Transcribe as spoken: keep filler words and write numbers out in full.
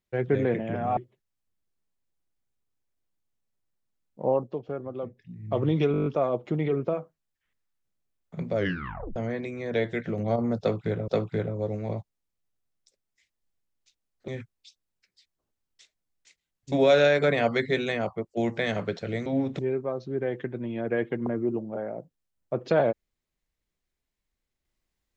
Racket लेने racket हैं आप। लंबाई। और तो फिर मतलब रैकेट अब लेने। नहीं खेलता, अब क्यों नहीं खेलता? अब भाई समय नहीं है, रैकेट लूंगा मैं तब खेला तब खेला करूंगा। ये, तू आ जाया कर यहाँ पे खेलने, यहाँ पे कोर्ट है, यहाँ पे चलेंगे तू तू। मेरे पास भी रैकेट नहीं है, रैकेट मैं भी लूंगा यार। अच्छा है।